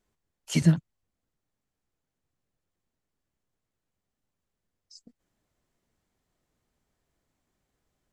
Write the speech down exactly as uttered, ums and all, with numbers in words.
けど、